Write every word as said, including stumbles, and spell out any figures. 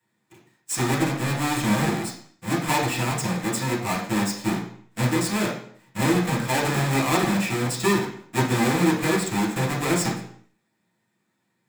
See, look at the interviews you lose. You call the shots on Good City Podcast Q. And guess what? Now you can call them on your auto insurance too, with the lower price tool from Progressive.